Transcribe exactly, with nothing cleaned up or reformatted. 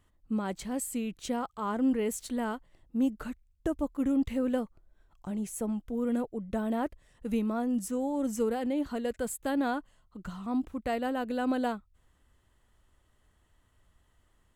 माझ्या सीटच्या आर्मरेस्टला मी घट्ट पकडून ठेवलं आणि संपूर्ण उड्डाणात विमान जोरजोराने हलत असताना घाम फुटायला लागला मला.